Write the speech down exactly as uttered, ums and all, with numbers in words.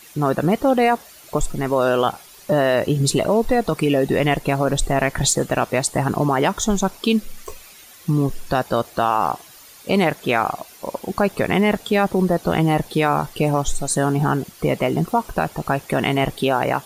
noita metodeja, koska ne voi olla ö, ihmisille outoja. Toki löytyy energiahoidosta ja regressioterapiasta ihan oma jaksonsakin. Mutta tota, energia, kaikki on energiaa, tunteet on energiaa kehossa. Se on ihan tieteellinen fakta, että kaikki on energiaa ja